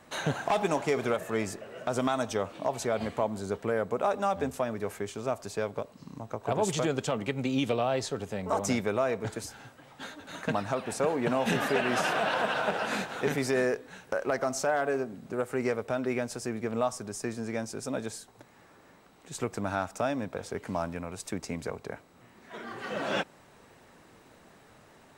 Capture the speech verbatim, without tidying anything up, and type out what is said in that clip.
I've been okay with the referees as a manager. Obviously, I had my problems as a player, but I, no, I've been fine with the officials. I have to say, I've got. I've got and what would you do in the tournament? Give them the evil eye sort of thing? Not evil eye, but just come on, help us out. You know, if we feel he's, if he's a like on Saturday, the, the referee gave a penalty against us. He was giving lots of decisions against us, and I just just looked at him at half time and said, "Come on, you know, there's two teams out there."